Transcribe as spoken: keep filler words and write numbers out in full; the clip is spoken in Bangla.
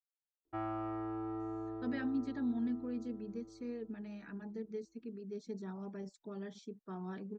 তবে আমি যেটা মনে করি যে বিদেশে মানে আমাদের দেশ থেকে বিদেশে যাওয়া বা স্কলারশিপ পাওয়া, এগুলো